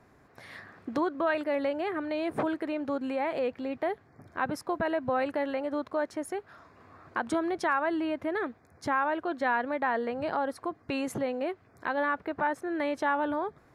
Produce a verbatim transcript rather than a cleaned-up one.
दूध बॉईल कर लेंगे। हमने ये फुल क्रीम दूध लिया है एक लीटर। अब इसको पहले बॉईल कर लेंगे दूध को अच्छे से। अब जो हमने चावल लिए थे ना, चावल को जार में डाल लेंगे और इसको पीस लेंगे। अगर आपके पास ना नए चावल हो